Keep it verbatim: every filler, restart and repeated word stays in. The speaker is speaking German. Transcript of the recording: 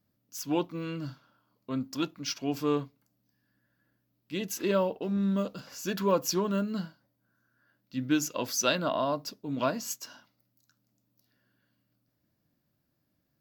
zweiten und dritten Strophe geht es eher um Situationen, die Bis auf seine Art umreißt.